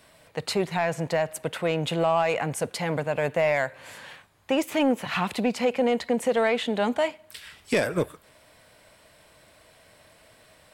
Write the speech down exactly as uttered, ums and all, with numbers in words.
the two thousand deaths between July and September that are there. These things have to be taken into consideration, don't they? Yeah, look,